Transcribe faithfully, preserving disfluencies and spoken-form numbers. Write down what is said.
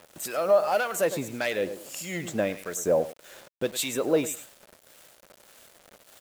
I don't want to say she's made a huge name for herself, but she's at least